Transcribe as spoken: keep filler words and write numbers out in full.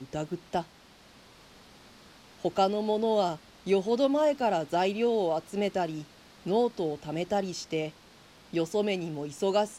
疑った。他の者はよほど前から材料を集めたりノートを貯めたりしてよそ目にも急がず